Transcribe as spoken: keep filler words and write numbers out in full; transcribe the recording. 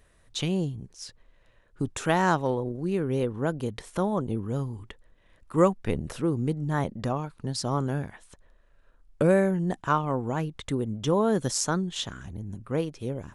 chains, who travel a weary, rugged, thorny road, groping through midnight darkness on earth, earn our right to enjoy the sunshine in the great hereafter.